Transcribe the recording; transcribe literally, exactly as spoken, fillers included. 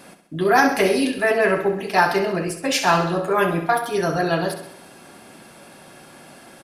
Durante il vennero pubblicati numeri speciali dopo ogni partita della nazionale.